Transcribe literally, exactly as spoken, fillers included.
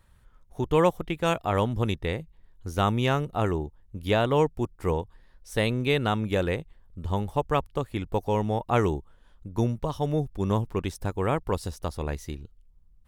সোতৰ শতিকাৰ আৰম্ভণিতে জাময়াং আৰু গ্যালৰ পুত্ৰ চেংগে নামগ্যালে ধ্বংসপ্ৰাপ্ত শিল্পকৰ্ম আৰু গোম্পাসমূহ পুনঃপ্ৰতিষ্ঠা কৰাৰ প্ৰচেষ্টা চলাইছিল।